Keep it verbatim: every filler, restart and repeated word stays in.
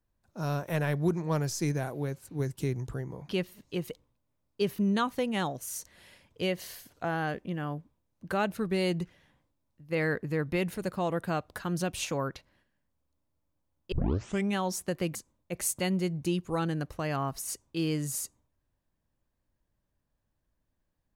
Uh, and I wouldn't want to see that with, with Cayden Primeau. If, if, if nothing else, if, uh, you know, God forbid their, their bid for the Calder Cup comes up short, everything else that they extended deep run in the playoffs is